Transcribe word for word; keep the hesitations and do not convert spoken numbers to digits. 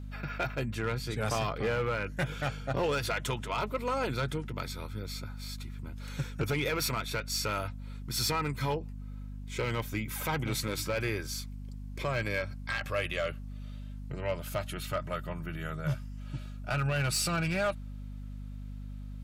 Jurassic, Jurassic Park. Park, yeah, man. Oh, yes, I talked to I've got lines. I talk to myself. Yes, uh, stupid man. But thank you ever so much. That's uh, Mister Simon Cole showing off the fabulousness that is Pioneer App Radio with a rather fatuous fat bloke on video there. Adam Rayner signing out.